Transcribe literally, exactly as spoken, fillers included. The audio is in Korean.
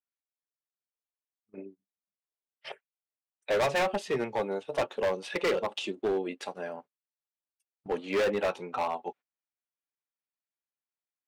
음, 제가 생각할 수 있는 거는 살짝 그런 세계연합기구 있잖아요. 뭐 유엔이라든가 뭐